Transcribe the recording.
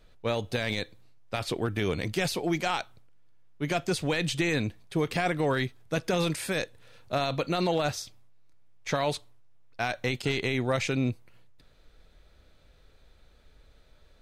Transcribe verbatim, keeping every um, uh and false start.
Well, dang it. That's what we're doing. And guess what we got? We got this wedged in to a category that doesn't fit. Uh, but nonetheless, Charles, uh, a k a. Russian